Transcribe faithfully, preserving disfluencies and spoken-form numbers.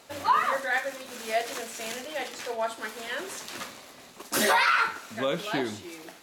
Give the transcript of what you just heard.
When you're driving me to the edge of insanity, I just go wash my hands. Bless, Bless you. you.